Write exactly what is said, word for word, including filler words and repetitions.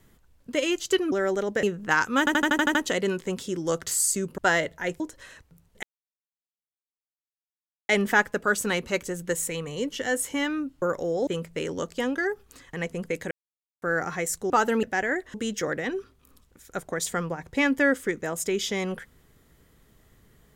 The age didn't blur a little bit that much. I didn't think he looked super, but I thought, in fact, the person I picked is the same age as him or old. I think they look younger, and I think they could have for a high school. Bother Me Better be Jordan, of course, from Black Panther, Fruitvale Station.